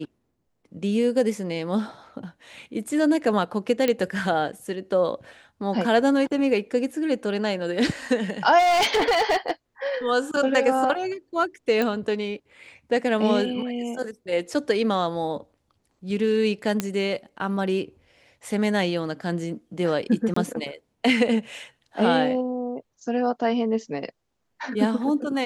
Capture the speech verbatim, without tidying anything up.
理由がですね、もう一度なんかまあこけたりとかすると、もうはい。体の痛みがいっかげつぐらい取れないのであ、ええ。もう、そそなんかそれはれが怖くて、ほんとに。だからもう、ま、ええ。そうですね、ちょっと今はもう、ゆるい感じで、あんまり攻めないような感じではいってますね。えはい。え、それは大変ですね。いや、ほんとね、